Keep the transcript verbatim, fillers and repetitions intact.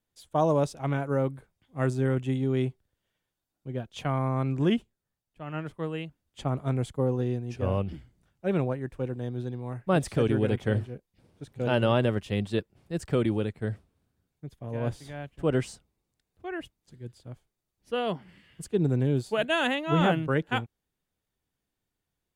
follow us. I'm at Rogue, R zero G U E. We got Chon Lee. Chon underscore Lee. Chon underscore Lee. And you Chon. Got, I don't even know what your Twitter name is anymore. Mine's Cody Whitaker. Just Cody. I know, I never changed it. It's Cody Whitaker. Let's follow gotcha, us. Gotcha. Twitters. Twitters. It's good stuff. So. Let's get into the news. Well, no, hang on. We have breaking. How-